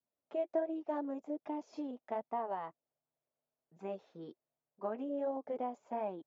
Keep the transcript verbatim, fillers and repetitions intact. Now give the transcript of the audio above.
受け取りが難しい方は、ぜひご利用ください。